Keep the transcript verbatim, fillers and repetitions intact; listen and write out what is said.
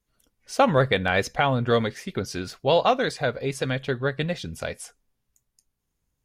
Some recognize palindromic sequences while others have asymmetric recognition sites.